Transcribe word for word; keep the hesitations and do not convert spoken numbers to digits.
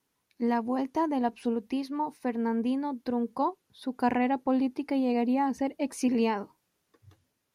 La vuelta del absolutismo fernandino truncó su carrera política y llegaría a ser exiliado.